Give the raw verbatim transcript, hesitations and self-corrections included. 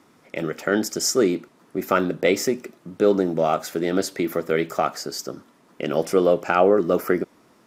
and returns to sleep, we find the basic building blocks for the M S P four thirty clock system. An ultra-low power, low frequency